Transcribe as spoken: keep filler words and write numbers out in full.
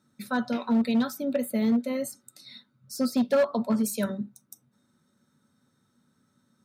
El califato, aunque no sin precedentes, suscitó oposición.